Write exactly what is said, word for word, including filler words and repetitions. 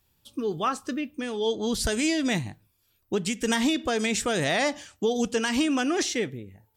वास्तविक में वो वो शरीर में है, वो जितना ही परमेश्वर है वो उतना ही मनुष्य भी है।